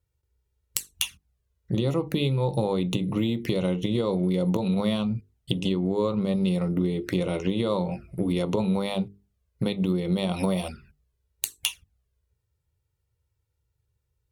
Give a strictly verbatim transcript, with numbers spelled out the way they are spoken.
Lyetopiny o ii digri pieraryo wi abongwen I dyewor me nino dwe pieraryo wi abongwen me dwe me angwen.